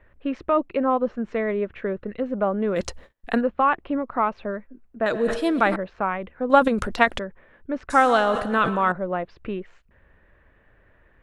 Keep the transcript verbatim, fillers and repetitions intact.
He spoke in all the sincerity of truth, and Isabel knew it, and the thought came across her that with him by her side, her loving protector, Miss Carlyle could not mar her life's peace.